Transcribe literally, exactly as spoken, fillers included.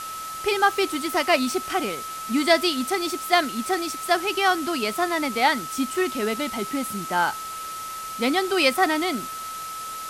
필 머피 주지사가 이십팔일 뉴저지 이천이십삼 이천이십사 회계연도 예산안에 대한 지출 계획을 발표했습니다. 내년도 예산안은